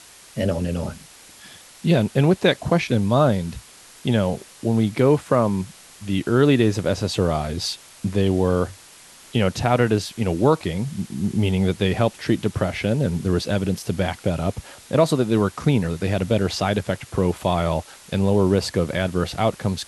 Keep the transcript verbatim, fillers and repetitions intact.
and on and on. Yeah. And with that question in mind, you know, when we go from the early days of S S R Is, they were, you know, touted as, you know, working, meaning that they helped treat depression and there was evidence to back that up. And also that they were cleaner, that they had a better side effect profile and lower risk of adverse outcomes